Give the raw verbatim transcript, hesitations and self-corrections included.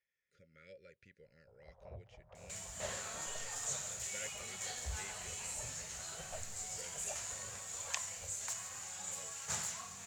come out, like people aren't rocking what you're doing. The fact that it just gave you a